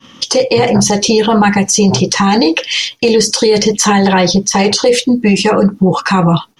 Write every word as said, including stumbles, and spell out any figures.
Er im Satiremagazin Titanic, illustrierte zahlreiche Zeitschriften, Bücher und Buchcover.